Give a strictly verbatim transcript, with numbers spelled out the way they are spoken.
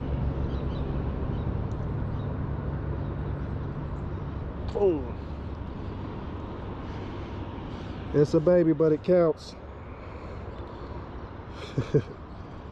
Boom. It's a baby, but it counts.